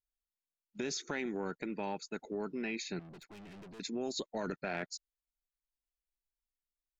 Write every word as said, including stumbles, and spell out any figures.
This framework involves the coordination between individuals, artifacts,